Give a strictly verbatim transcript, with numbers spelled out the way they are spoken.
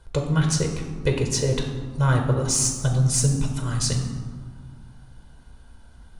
Dogmatic, bigoted, libellous and unsympathising.